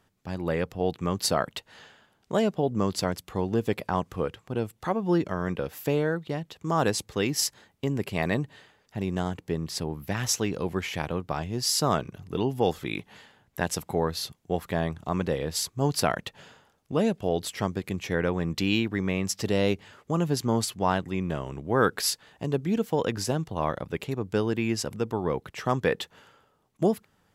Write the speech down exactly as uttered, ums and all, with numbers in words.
by Leopold Mozart. Leopold Mozart's prolific output would have probably earned a fair yet modest place in the canon had he not been so vastly overshadowed by his son, little Wolfie. That's, of course, Wolfgang Amadeus Mozart. Leopold's Trumpet Concerto in D remains today one of his most widely known works, and a beautiful exemplar of the capabilities of the Baroque trumpet. Wolf